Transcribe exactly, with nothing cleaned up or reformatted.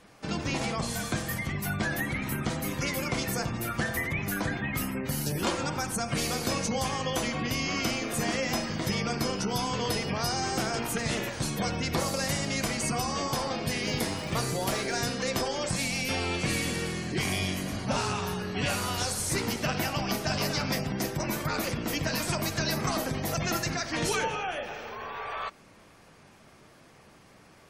C'è una pazza viva col suono di pinze, viva col suono di panze, quanti problemi risolti, ma cuore grande così. Italia, sì, Italia no, Italia di a me, c'è comprare, Italia sopra, Italia pronta, la terra dei cacchi, uè!